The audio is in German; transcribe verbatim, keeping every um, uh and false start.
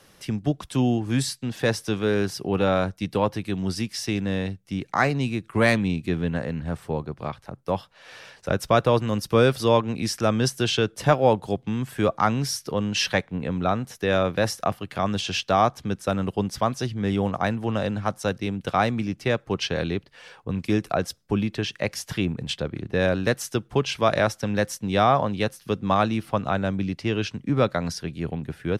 Timbuktu Wüstenfestivals oder die dortige Musikszene, die einige Grammy-GewinnerInnen hervorgebracht hat. Doch seit zweitausendzwölf sorgen islamistische Terrorgruppen für Angst und Schrecken im Land. Der westafrikanische Staat mit seinen rund zwanzig Millionen EinwohnerInnen hat seitdem drei Militärputsche erlebt und gilt als politisch extrem instabil. Der letzte Putsch war erst im letzten Jahr und jetzt wird Mali von einer militärischen Übergangsregierung geführt.